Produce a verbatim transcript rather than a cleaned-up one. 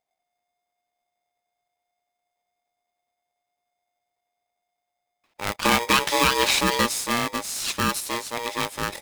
Okay, danke, Dankeschön. Ich weiß das, wenn ich einfach